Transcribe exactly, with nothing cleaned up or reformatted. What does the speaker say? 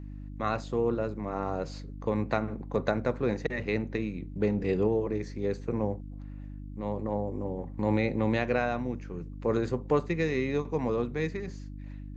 más olas, más con tan, con tanta afluencia de gente y vendedores y esto no, no, no, no, no me, no me agrada mucho. Por eso Posti que he ido como dos veces